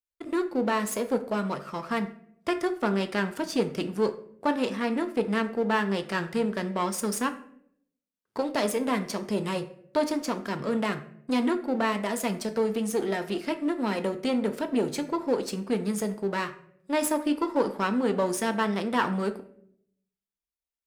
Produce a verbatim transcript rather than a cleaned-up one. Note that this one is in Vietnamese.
Đất nước Cuba sẽ vượt qua mọi khó khăn, thách thức và ngày càng phát triển thịnh vượng, quan hệ hai nước Việt Nam-Cuba ngày càng thêm gắn bó sâu sắc. Cũng tại diễn đàn trọng thể này, tôi trân trọng cảm ơn Đảng, Nhà nước Cuba đã dành cho tôi vinh dự là vị khách nước ngoài đầu tiên được phát biểu trước Quốc hội Chính quyền Nhân dân Cuba, ngay sau khi Quốc hội khóa mười bầu ra ban lãnh đạo mới.